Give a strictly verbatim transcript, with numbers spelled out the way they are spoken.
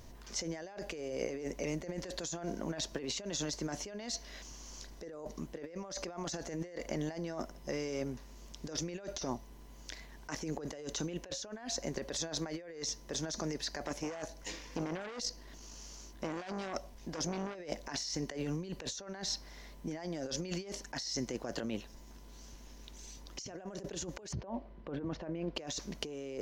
señalar que evidentemente estos son unas previsiones, son estimaciones, pero prevemos que vamos a atender en el año eh, dos mil ocho a cincuenta y ocho mil personas, entre personas mayores, personas con discapacidad y menores. En el año dos mil nueve a sesenta y un mil personas y en el año dos mil diez a sesenta y cuatro mil. Si hablamos de presupuesto, pues vemos también que, que